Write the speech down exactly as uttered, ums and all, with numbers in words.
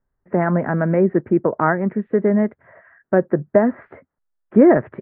family. I'm amazed that people are interested in it. But the best gift